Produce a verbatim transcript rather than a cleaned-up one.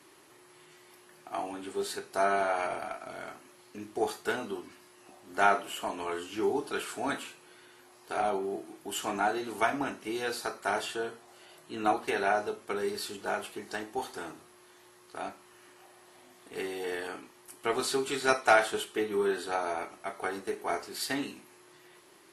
onde você está importando dados sonoros de outras fontes, tá? o, o Sonala ele vai manter essa taxa inalterada para esses dados que ele está importando. Tá? É, para você utilizar taxas superiores a, a quarenta e quatro e cem,